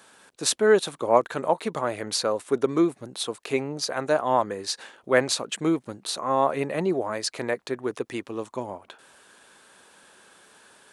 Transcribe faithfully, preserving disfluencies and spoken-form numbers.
The Spirit of God can occupy himself with the movements of kings and their armies when such movements are in any wise connected with the people of God.